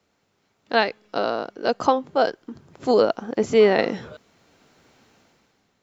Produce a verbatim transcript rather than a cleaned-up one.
like uh the comfort food ah as in like